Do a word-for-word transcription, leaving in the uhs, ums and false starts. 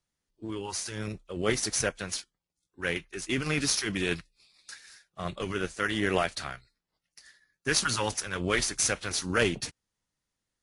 we will assume a waste acceptance rate is evenly distributed um, over the thirty year lifetime. This results in a waste acceptance rate